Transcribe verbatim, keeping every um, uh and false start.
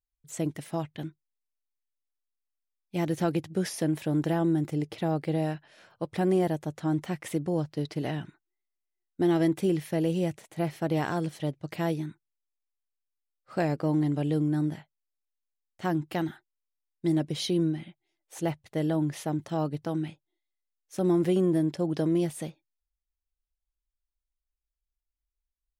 sänkte farten. Jag hade tagit bussen från Drammen till Kragerö och planerat att ta en taxibåt ut till ön. Men av en tillfällighet träffade jag Alfred på kajen. Sjögången var lugnande. Tankarna, mina bekymmer, släppte långsamt taget om mig. Som om vinden tog dem med sig.